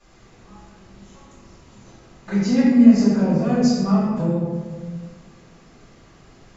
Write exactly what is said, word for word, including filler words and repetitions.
где мне заказать морковь?